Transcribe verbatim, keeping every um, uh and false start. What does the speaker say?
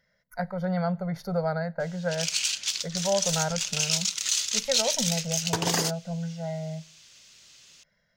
akože nemám to vyštudované, takže, takže bolo to náročné, no. Vy ste v rôznych médiách hovorili o tom, že